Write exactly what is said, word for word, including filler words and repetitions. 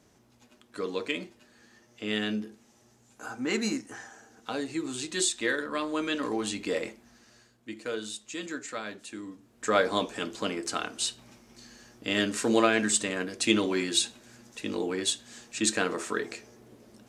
good looking, and uh, maybe uh, he was he just scared around women, or was he gay? Because Ginger tried to dry hump him plenty of times, and from what I understand, Tina Louise, Tina Louise, she's kind of a freak.